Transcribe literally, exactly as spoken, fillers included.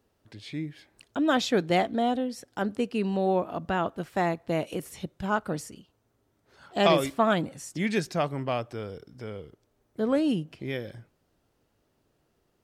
The Chiefs? I'm not sure that matters. I'm thinking more about the fact that it's hypocrisy at oh, its finest. You're just talking about the the the league. Yeah.